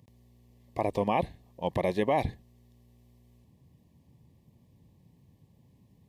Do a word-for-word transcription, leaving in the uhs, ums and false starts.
¿Para tomar o para llevar?